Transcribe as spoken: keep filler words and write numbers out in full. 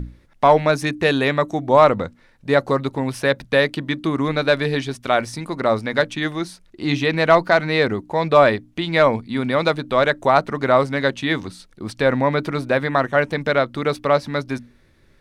Palmas e Telêmaco Borba. De acordo com o CEPTEC, Bituruna deve registrar cinco graus negativos e General Carneiro, Condói, Pinhão e União da Vitória quatro graus negativos. Os termômetros devem marcar temperaturas próximas de